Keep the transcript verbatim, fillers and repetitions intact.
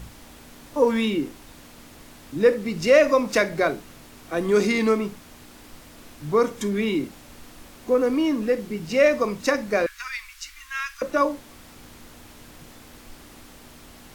o wi lebbi jeegom caggal a nyohinomi. Bortu wi kono min lebbi jeegom caggal tawi mi jibinaako taw.